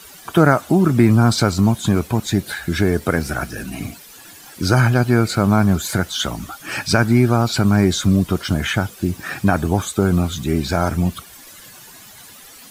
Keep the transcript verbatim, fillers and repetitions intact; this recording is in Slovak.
ktorá urbi nás sa zmocnil pocit, že je prezradený. Zahľadil sa na ňu srdcom, zadíval sa na jej smútočné šaty, na dôstojnosť jej zármutku.